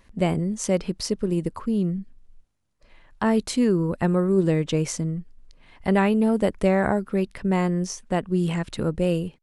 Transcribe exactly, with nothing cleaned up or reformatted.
Then said Hypsipyle the queen, I too am a ruler, Jason, and I know that there are great commands that we have to obey.